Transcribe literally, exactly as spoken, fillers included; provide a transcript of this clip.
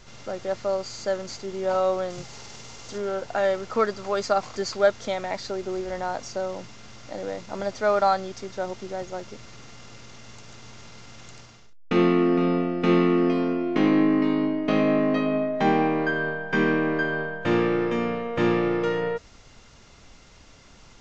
like F L seven Studio, and through I recorded the voice off this webcam, actually, believe it or not. So anyway, I'm gonna throw it on YouTube, so I hope you guys like it.